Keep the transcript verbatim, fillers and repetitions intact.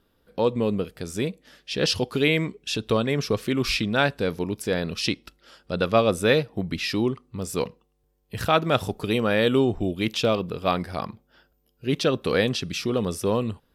מאוד מאוד מרכזי, שיש חוקרים שטוענים שהוא אפילו שינה את האבולוציה האנושית, והדבר הזה הוא בישול מזון. אחד מהחוקרים האלו הוא ריצ'רד רנגהאם. ריצ'רד טוען שבישול המזון